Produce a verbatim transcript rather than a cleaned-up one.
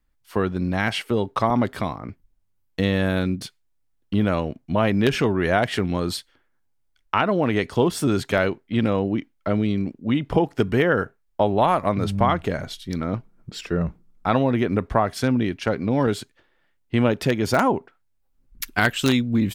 for the Nashville Comic Con. And, you know, my initial reaction was, I don't want to get close to this guy. You know, we, I mean, we poke the bear a lot on this mm-hmm. podcast, you know. It's true. I don't want to get into proximity of Chuck Norris. He might take us out. Actually, we've